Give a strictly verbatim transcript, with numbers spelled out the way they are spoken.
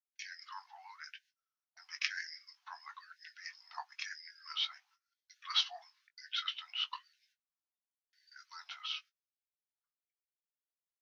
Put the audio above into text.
He incorporated and became from the Garden of Eden, now became New Messy, a blissful existence called Atlantis.